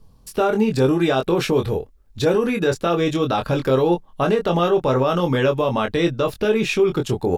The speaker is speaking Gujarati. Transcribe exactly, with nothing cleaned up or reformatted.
સ્તરની જરૂરિયાતો શોધો, જરૂરી દસ્તાવેજો દાખલ કરો અને તમારો પરવાનો મેળવવા માટે દફતરી શુલ્ક ચૂકવો.